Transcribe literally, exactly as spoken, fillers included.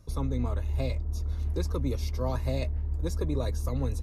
something about a hat. This could be a straw hat. This could be like someone's